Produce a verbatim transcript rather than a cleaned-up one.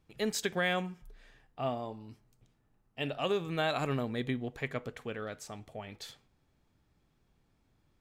Instagram. Um, and other than that, I don't know, maybe we'll pick up a Twitter at some point.